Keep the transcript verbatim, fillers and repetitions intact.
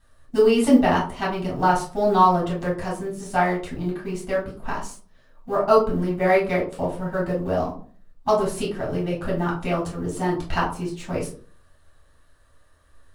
Louise and Beth, having at last full knowledge of their cousin's desire to increase their bequests, were openly very grateful for her goodwill, although secretly they could not fail to resent Patsy's choice